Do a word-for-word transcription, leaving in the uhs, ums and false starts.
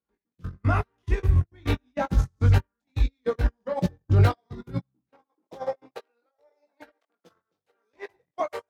My curiosity arose when I looked up on the line. It was